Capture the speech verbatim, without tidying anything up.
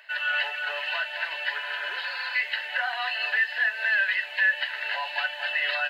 ඔබ මට පුදුයි දහම් දෙසන විට මමත් නිවන්